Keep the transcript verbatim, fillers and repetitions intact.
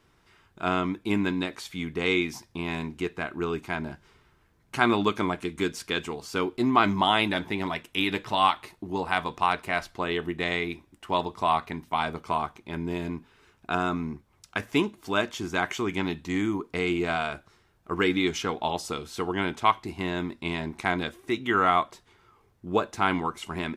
um, in the next few days and get that really kind of kind of looking like a good schedule. So in my mind, I'm thinking like eight o'clock, we'll have a podcast play every day, twelve o'clock and five o'clock. And then um, I think Fletch is actually going to do a, uh, a radio show also. So we're going to talk to him and kind of figure out what time works for him.